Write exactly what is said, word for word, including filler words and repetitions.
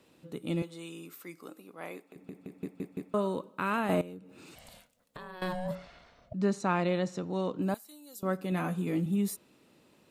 the energy frequently, right? So I um, decided, I said, well, nothing is working out here in Houston.